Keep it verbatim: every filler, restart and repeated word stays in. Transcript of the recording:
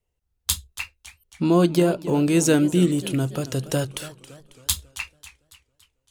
Moja ongeza mbili tunapata tatu.